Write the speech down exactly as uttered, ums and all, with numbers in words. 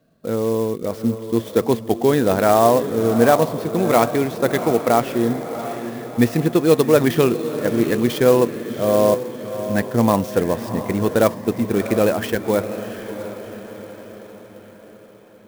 Já jsem dost jako spokojeně zahrál. Nedávno jsem se k tomu vrátil, že se tak jako opráším. Myslím, že to, jo, to bylo, jak vyšel, jak, jak vyšel uh, Necromancer vlastně, který ho teda do té trojky dali až jako jak